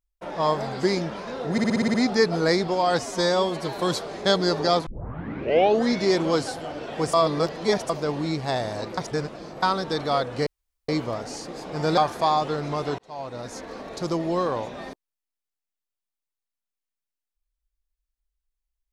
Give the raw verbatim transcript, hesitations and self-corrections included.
of being, we, we didn't label ourselves the First Family of Gospel. All we did was, was uh, look at the that we had, the talent that God gave us, and that our father and mother taught us to the world.